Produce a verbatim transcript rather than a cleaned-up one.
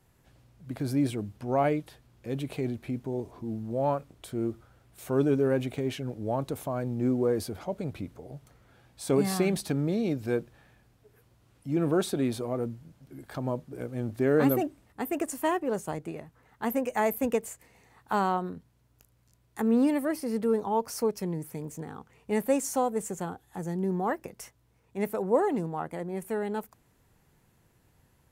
because these are bright, educated people who want to further their education, want to find new ways of helping people. So yeah. it seems to me that universities ought to come up, I mean, they're in I the... Think, I think it's a fabulous idea. I think, I think it's, um, I mean, universities are doing all sorts of new things now. And if they saw this as a, as a new market, and if it were a new market, I mean, if there are enough